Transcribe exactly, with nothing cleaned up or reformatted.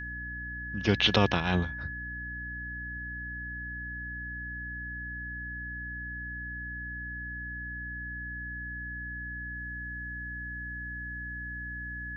你就知道答案了。